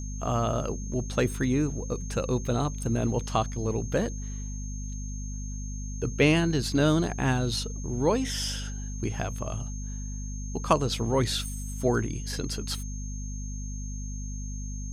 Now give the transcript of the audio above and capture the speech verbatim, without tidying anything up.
uh, we'll play for you to open up, and then we'll talk a little bit. The band is known as Royce. We have, uh, we'll call this Royce forty since it's